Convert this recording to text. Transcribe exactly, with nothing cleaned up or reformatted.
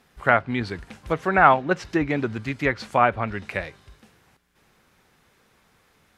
craft music, but for now, let's dig into the D T X five hundred K.